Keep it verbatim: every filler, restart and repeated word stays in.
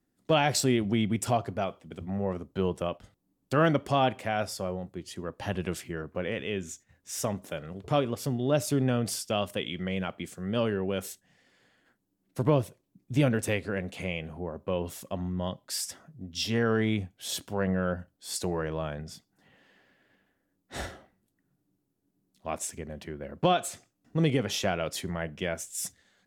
But actually, we we talk about the, the more of the build up during the podcast, so I won't be too repetitive here. But it is something, probably some lesser known stuff that you may not be familiar with for both The Undertaker and Kane, who are both amongst Jerry Springer storylines. Lots to get into there. But let me give a shout out to my guests.